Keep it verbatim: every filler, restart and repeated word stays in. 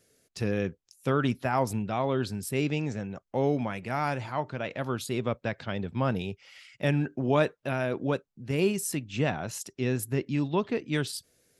to thirty thousand dollars in savings. And oh my God, how could I ever save up that kind of money? And what, uh, what they suggest is that you look at your